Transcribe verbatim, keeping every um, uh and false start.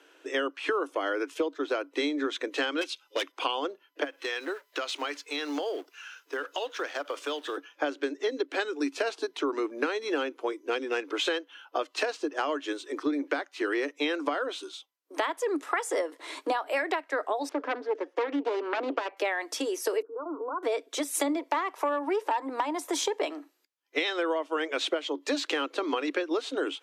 The air purifier that filters out dangerous contaminants like pollen, pet dander, dust mites, and mold. Their Ultra HEPA filter has been independently tested to remove ninety-nine point nine nine percent of tested allergens, including bacteria and viruses. That's impressive. Now, Air Ductor also comes with a thirty-day money-back guarantee, so if you don't love it, just send it back for a refund minus the shipping. And they're offering a special discount to Money Pit listeners.